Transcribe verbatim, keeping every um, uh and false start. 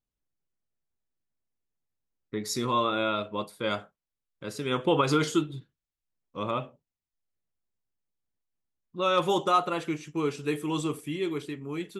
Tem que se enrolar, é, boto fé. É assim mesmo. Pô, mas eu estudo. Aham. Não, eu voltar atrás, que eu, tipo, eu estudei filosofia, gostei muito.